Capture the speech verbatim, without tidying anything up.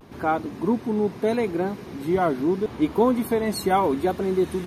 Grupo no Telegram de ajuda e com o diferencial de aprender tudo